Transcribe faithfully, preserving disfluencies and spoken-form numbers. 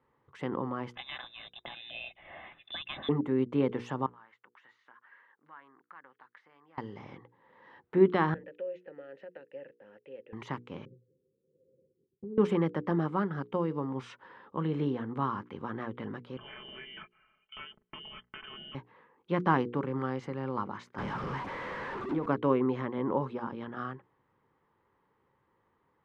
omaista syntyi tietyssä valaistuksessa, vain kadotakseen jälleen. Pyytää häntä toistamaan sata kertaa tietyn säkeen. Tajusin, että tämä vanha toivomus oli liian vaativa näytelmäkirjalle ja taiturimaiselle lavastajalle, joka toimi hänen ohjaajanaan.